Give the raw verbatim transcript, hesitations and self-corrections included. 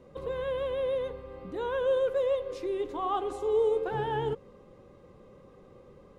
del vincitor super